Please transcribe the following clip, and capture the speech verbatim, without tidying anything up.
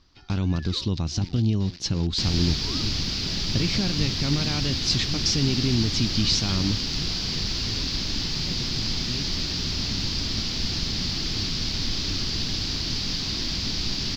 Aroma doslova zaplnilo celou saunu. Richarde, kamaráde, což pak se někdy necítíš sám.